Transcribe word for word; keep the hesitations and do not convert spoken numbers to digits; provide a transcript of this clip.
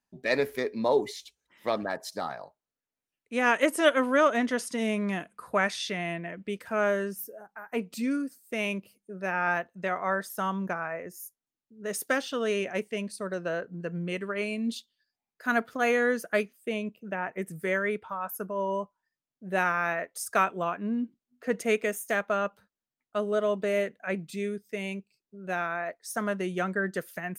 benefit most from that style? Yeah, it's a, a real interesting question because I do think that there are some guys, especially I think sort of the the mid-range kind of players. I think that it's very possible that Scott Laughton could take a step up a little bit. I do think that some of the younger defensemen